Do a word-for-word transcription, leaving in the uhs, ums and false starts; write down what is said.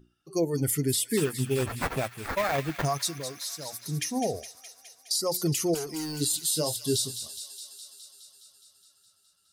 Look over in the fruit of spirit in Galatians chapter five, it talks about self-control. Self-control is self-discipline.